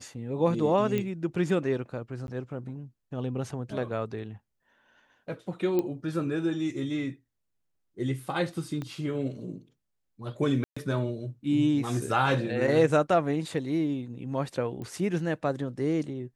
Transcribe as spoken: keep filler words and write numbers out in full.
Sim, eu gosto do Ordem E, e do Prisioneiro, cara. O Prisioneiro, pra mim, é uma lembrança muito e legal dele. é, é porque o, o prisioneiro ele, ele, ele faz tu sentir um, um, um acolhimento, né? Um, um- uma Isso, amizade, é né? exatamente ali, e mostra o Sirius, né, padrinho dele,